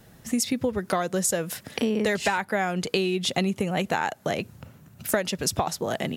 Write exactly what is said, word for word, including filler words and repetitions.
these people regardless of age. Their background, age, anything like that. Like, friendship is possible at any